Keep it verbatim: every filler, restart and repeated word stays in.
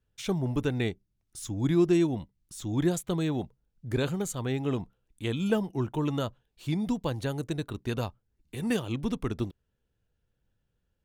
വർഷം മുമ്പുതന്നെ സൂര്യോദയവും സൂര്യാസ്തമയവും ഗ്രഹണസമയങ്ങളും എല്ലാം ഉൾക്കൊള്ളുന്ന ഹിന്ദു പഞ്ചാംഗത്തിന്റെ കൃത്യത എന്നെ അത്ഭുതപ്പെടുത്തുന്നു.